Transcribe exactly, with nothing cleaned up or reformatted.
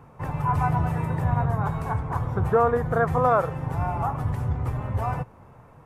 Apa namanya YouTube channelnya, Mas? Sejoli Traveler.